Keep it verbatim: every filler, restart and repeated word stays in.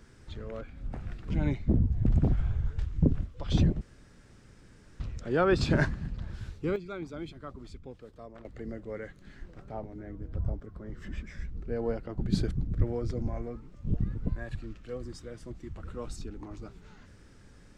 Joey. Johnny. Baš je. A ja već, ja već gledam i zamišljam kako bi se popeo tamo, na primjer gore, pa tamo negdje, pa tamo preko njih prevoja, kako bi se provozao malo nekakvim prevoznim sredstvom tipa cross ili možda